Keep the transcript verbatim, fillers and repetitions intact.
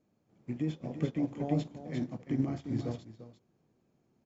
reduce operating cost and optimize resource.